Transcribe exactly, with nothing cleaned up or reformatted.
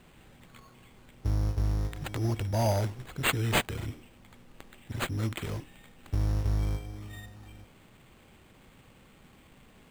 Don't want the ball. Let's see what he's doing. Nice move kill.